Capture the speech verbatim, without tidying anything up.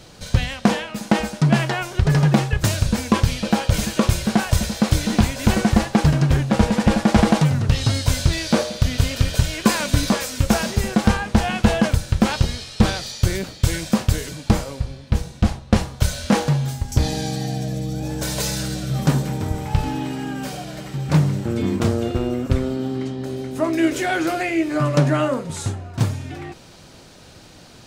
New Jersey on the drums.